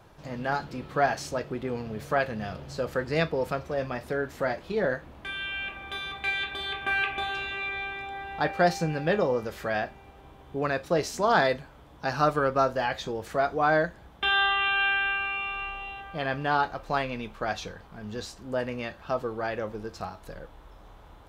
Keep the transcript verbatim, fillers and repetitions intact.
and not depress like we do when we fret a note. So for example, if I'm playing my third fret here, I press in the middle of the fret, but when I play slide, I hover above the actual fret wire, and I'm not applying any pressure. I'm just letting it hover right over the top there.